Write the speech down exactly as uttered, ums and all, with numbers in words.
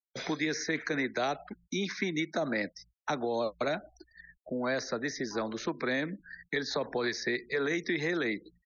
podia ser candidato infinitamente. Agora, com essa decisão do Supremo, ele só pode ser eleito e reeleito.